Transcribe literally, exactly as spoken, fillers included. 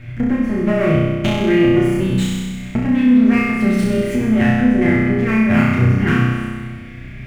The person very angry at this speech, recommended his officers to make Celia a prisoner and carry her off to his palace.